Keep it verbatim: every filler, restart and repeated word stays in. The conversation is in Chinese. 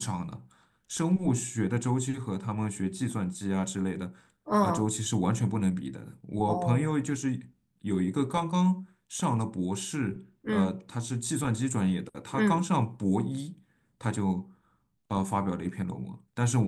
常的。生物学的周期和他们学计算机啊之类的啊嗯，周期是完全不能比的。我朋哦，友就是有一个刚刚上了博士，呃，嗯他是计算机专业的，他刚嗯上博一，他就呃发表了一篇论文，但是